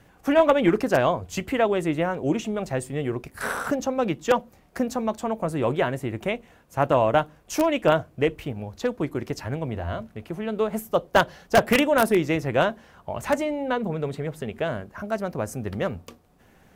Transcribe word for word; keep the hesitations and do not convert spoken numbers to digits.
훈련 가면 이렇게 자요. 지피라고 해서 이제 한 오륙십 명 잘 수 있는 이렇게 큰 천막 있죠? 큰 천막 쳐놓고 나서 여기 안에서 이렇게 자더라. 추우니까 내피, 뭐 체육복 입고 이렇게 자는 겁니다. 이렇게 훈련도 했었다. 자, 그리고 나서 이제 제가 어, 사진만 보면 너무 재미없으니까 한 가지만 더 말씀드리면